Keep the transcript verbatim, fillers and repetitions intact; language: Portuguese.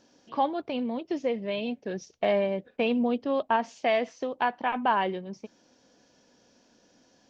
Como tem muitos eventos, eh, tem muito acesso a trabalho, no